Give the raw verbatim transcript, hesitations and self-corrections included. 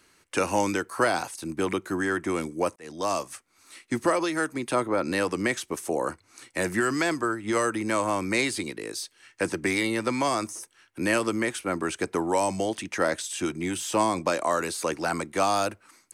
to hone their craft and build a career doing what they love. You've probably heard me talk about Nail the Mix before, and if you're a member, you already know how amazing it is. At the beginning of the month, Nail the Mix members get the raw multi-tracks to a new song by artists like Lamb of God,